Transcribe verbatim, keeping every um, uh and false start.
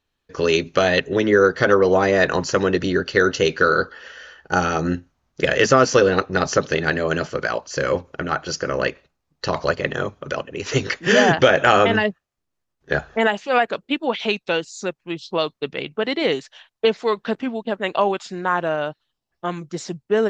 Exactly. But when you're kind of reliant on someone to be your caretaker, um, yeah, it's honestly not, not something I know enough about. So I'm not just gonna like talk like I know about anything. Yeah. But And um, I yeah, And I feel like uh, people hate the slippery slope debate, but it is. If we're, because people kept saying, oh, it's not a um disability.